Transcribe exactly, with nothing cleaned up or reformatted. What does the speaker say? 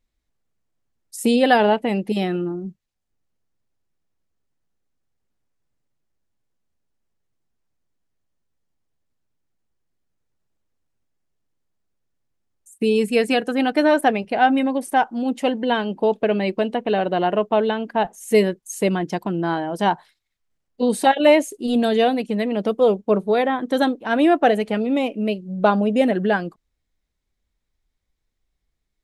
Sí, la verdad te entiendo. Sí, sí es cierto, sino que sabes también que a mí me gusta mucho el blanco, pero me di cuenta que la verdad la ropa blanca se, se mancha con nada. O sea, tú sales y no llevas ni quince minutos por, por fuera. Entonces, a, mí a mí me parece que a mí me, me va muy bien el blanco.